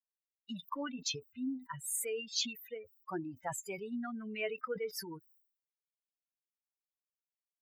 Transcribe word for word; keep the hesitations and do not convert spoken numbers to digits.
Il codice PIN ha sei cifre con il tasterino numerico del Sur.